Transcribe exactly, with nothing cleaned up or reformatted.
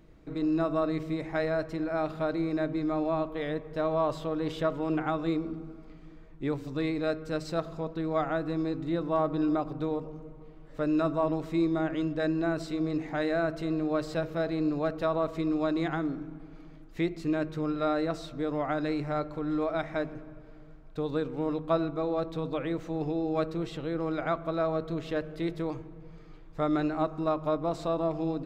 بالنظر في حياة الآخرين بمواقع التواصل شر عظيم يفضي إلى التسخط وعدم الرضا بالمقدور، فالنظر فيما عند الناس من حياة وسفر وترف ونعم فتنة لا يصبر عليها كل أحد، تضر القلب وتضعفه وتشغل العقل وتشتته، فمن أطلق بصره